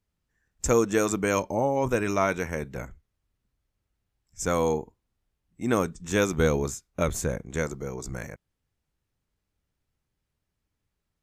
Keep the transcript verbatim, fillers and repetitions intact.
told Jezebel all that Elijah had done. So, you know, Jezebel was upset. Jezebel was mad.